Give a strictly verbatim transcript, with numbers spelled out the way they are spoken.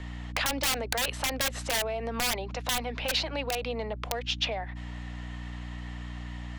come down the great sunbed stairway in the morning to find him patiently waiting in a porch chair.